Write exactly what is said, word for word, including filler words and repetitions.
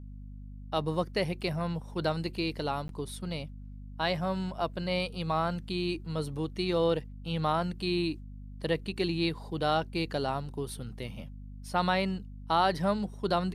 اب وقت ہے کہ ہم خداوند کے کلام کو سنیں۔ آئے ہم اپنے ایمان کی مضبوطی اور ایمان کی ترقی کے لیے خدا کے کلام کو سنتے ہیں۔ سامعین، آج ہم خداوند